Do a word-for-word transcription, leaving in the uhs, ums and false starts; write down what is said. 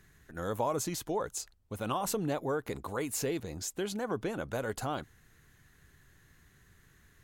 Partner of Odyssey Sports. With an awesome network and great savings, there's never been a better time.